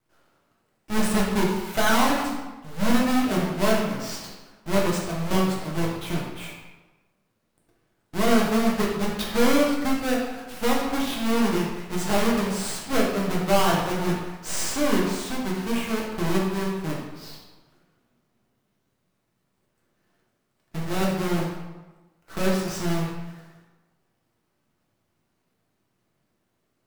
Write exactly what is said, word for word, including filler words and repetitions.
is the profound unity and oneness what is amongst the local church. One of the things that deters people from Christianity is how we can split and divide over silly, superficial, peripheral things. And that's where Christ is saying,